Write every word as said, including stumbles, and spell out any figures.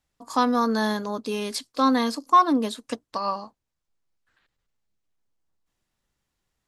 가면은 어디 집단에 속하는 게 좋겠다.